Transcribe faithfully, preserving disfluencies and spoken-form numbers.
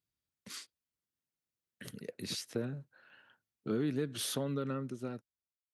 Ya, işte öyle. Bir son dönemde za